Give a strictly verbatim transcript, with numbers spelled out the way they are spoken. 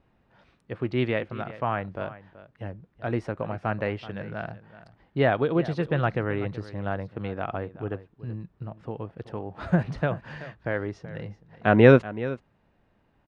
If we deviate from that, fine, but you know, at least I've got my foundation in there. Yeah, which has just been like a really interesting learning for me that I would have n- not thought of at all until very recently. And the other, and the other